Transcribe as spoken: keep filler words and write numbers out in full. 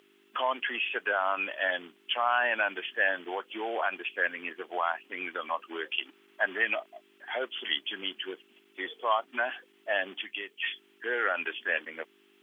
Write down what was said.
countries sit down and try and understand what your understanding is of why things are not working. And then hopefully to meet with his partner and to get her understanding of